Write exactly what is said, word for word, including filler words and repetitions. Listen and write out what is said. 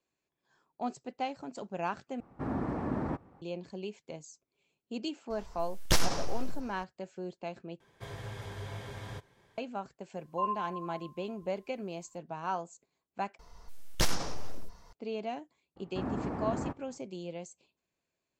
Ons betuig ons opregte leen geliefdes. Hierdie voorval wat 'n ongemerkte voertuig met wagte verbonde aan die Madibeng burgemeester behels, wek trede, identifikasieprosedures